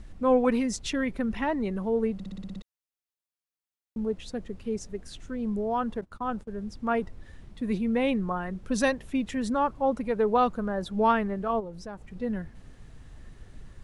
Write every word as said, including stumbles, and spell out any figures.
nor would his cheery companion wholly in which such a case of extreme want or confidence might, to the humane mind, present features not altogether welcome as wine and olives after dinner.